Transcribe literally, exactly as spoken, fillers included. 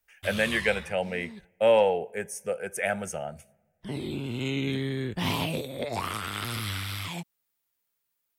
And then you're gonna tell me, "Oh, it's the it's Amazon."